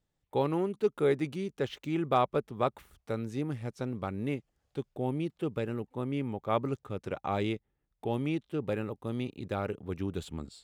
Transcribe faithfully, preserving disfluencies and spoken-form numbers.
قونوٗن تہٕ قٲیدٕگی تشکیل باپتھ وقف تنظیمہٕ ہیژن بننہِ تہٕ قومی تہٕ بین الاقوٲمی مُقابلہٕ خٲطرٕ آیہِ قومی تہٕ بین الاقوٲمی ادارٕ وجوٗدَس منٛز۔